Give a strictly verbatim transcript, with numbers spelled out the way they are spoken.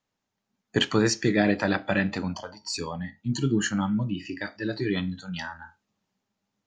Per poter spiegare tale apparente contraddizione, introduce una modifica della teoria newtoniana.